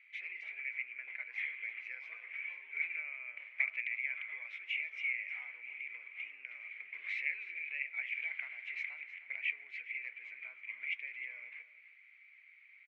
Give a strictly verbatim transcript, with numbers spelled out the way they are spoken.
Este un eveniment care se organizează în parteneriat cu o asociație a românilor din Bruxelles, unde aș vrea ca în acest an Brașovul să fie reprezentat prin meșteri